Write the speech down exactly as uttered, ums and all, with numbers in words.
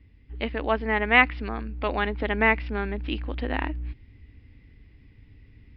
if it wasn't at a maximum, but when it's at a maximum, it's equal to that.